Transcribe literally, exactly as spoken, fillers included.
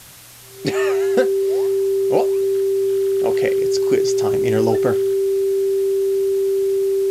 Oh, okay, it's quiz time, interloper.